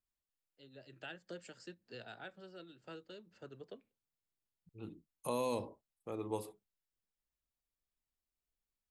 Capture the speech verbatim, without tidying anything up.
لا انت عارف طيب شخصيه، عارف مسلسل فهد؟ طيب فهد البطل. اه، فهد البطل.